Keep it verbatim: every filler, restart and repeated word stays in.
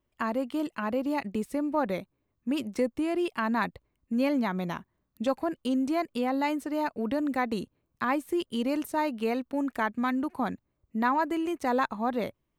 ᱟᱨᱮᱜᱮᱞ ᱟᱨᱮ ᱨᱮᱭᱟᱜ ᱰᱤᱥᱮᱢᱵᱚᱨ ᱨᱮ ᱢᱤᱫ ᱡᱟᱹᱛᱤᱭᱟᱹᱨᱤ ᱟᱱᱟᱴ ᱧᱮᱞ ᱧᱟᱢᱮᱱᱟ, ᱡᱚᱠᱷᱚᱱ ᱤᱱᱰᱤᱭᱟᱱ ᱮᱭᱟᱨᱞᱟᱭᱮᱱᱥ ᱨᱮᱭᱟᱜ ᱩᱰᱟᱹᱱ ᱜᱟᱹᱰᱤ ᱟᱭ ᱥᱤ ᱤᱨᱟᱹᱞ ᱥᱟᱭ ᱜᱮᱞ ᱯᱩᱱ ᱠᱟᱴᱷᱢᱟᱱᱰᱩ ᱠᱷᱚᱱ ᱱᱟᱣᱟ ᱫᱤᱞᱞᱤ ᱪᱟᱞᱟᱜ ᱦᱚᱨ ᱨᱮ